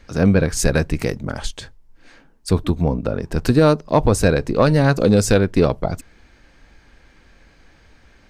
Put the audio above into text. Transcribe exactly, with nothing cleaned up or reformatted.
Az emberek szeretik egymást. Szoktuk mondani. Tehát, hogy az apa szereti anyát, anya szereti apát.